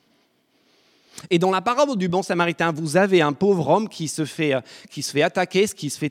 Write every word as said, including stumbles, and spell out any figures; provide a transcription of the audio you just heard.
Et dans la parabole du bon samaritain, vous avez un pauvre homme qui se fait, qui se fait attaquer, qui se fait